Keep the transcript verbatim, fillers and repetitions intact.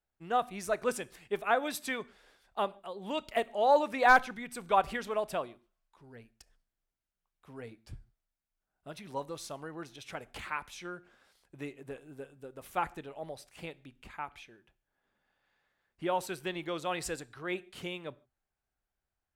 enough. He's like, listen, if I was to um, look at all of the attributes of God, here's what I'll tell you. Great. Great. Don't you love those summary words that just try to capture the, the, the, the, the fact that it almost can't be captured? He also, then he goes on, he says, a great king, a